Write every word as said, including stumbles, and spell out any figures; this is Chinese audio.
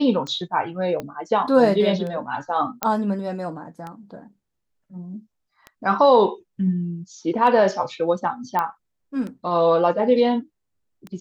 一种吃法，因为有麻酱，对，我们这边是没有麻酱啊，你们那边没有麻酱，对，嗯，然后嗯，其他的小吃我想一下，嗯，呃，老家这边比